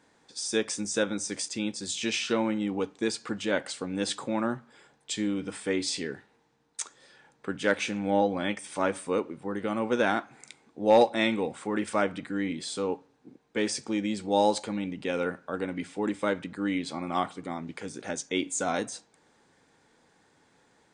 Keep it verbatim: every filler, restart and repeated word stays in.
six and seven sixteenths. It's just showing you what this projects from this corner to the face here. Projection wall length, five foot. We've already gone over that. Wall angle, forty-five degrees. So basically these walls coming together are going to be forty-five degrees on an octagon because it has eight sides.